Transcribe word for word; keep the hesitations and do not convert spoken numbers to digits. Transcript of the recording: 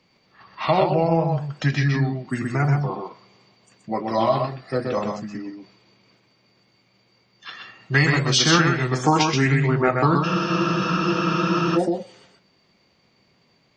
How long did you remember what God had done for you? Naaman the Syrian in the first reading remembered